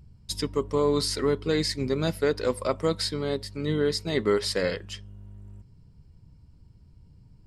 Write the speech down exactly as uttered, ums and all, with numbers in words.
to propose replacing the method of approximate nearest neighbor search.